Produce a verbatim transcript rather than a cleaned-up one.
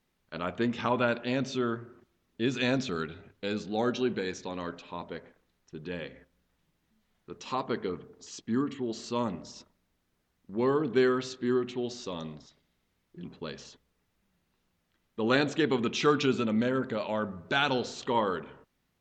And I think how that answer is answered is largely based on our topic today. The topic of spiritual sons. Were there spiritual sons in place? The landscape of the churches in America are battle-scarred